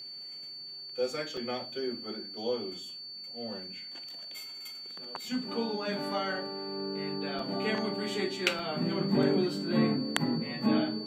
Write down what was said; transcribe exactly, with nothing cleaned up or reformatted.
That's actually not tubed, but it glows orange. So super cool little amplifier. And uh, well, Cameron, we appreciate you uh, coming and playing with us today. And uh,